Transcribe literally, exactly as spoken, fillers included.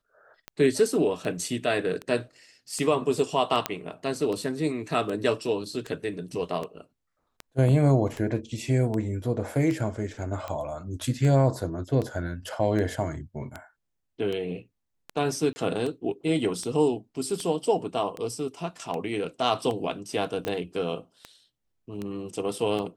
对，这是我很期待的，但希望不是画大饼了，但是我相信他们要做是肯定能做到的。对，因为我觉得 G T A 五已经做得非常非常的好了，你 G T A 要怎么做才能超越上一步呢？对，但是可能我因为有时候不是说做不到，而是他考虑了大众玩家的那个，嗯，怎么说？